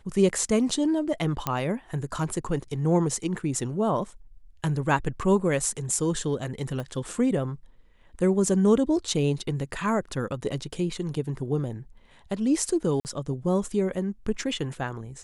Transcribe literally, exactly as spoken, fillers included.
With the extension of the empire and the consequent enormous increase in wealth, and the rapid progress in social and intellectual freedom, there was a notable change in the character of the education given to women, at least to those of the wealthier and patrician families.